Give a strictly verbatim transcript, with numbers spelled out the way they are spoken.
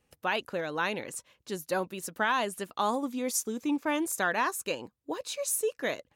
Bite Clear aligners. Just don't be surprised if all of your sleuthing friends start asking, "What's your secret?"